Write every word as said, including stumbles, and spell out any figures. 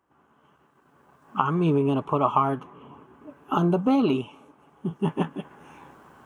I'm even going to put a heart on the belly.